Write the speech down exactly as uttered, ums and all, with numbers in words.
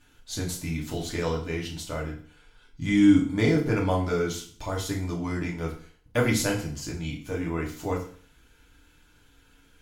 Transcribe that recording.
since the full-scale invasion started. You may have been among those parsing the wording of every sentence in the February fourth